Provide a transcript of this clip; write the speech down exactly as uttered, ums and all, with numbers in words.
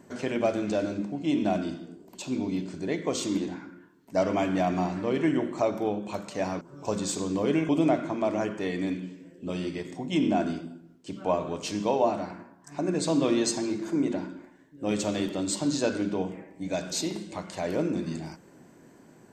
박해를 받은 자는 복이 있나니 천국이 그들의 것임이라. 나로 말미암아 너희를 욕하고 박해하고 거짓으로 너희를 모든 악한 말을 할 때에는 너희에게 복이 있나니 기뻐하고 즐거워하라. 하늘에서 너희의 상이 큼이라. 너희 전에 있던 선지자들도 이같이 박해하였느니라.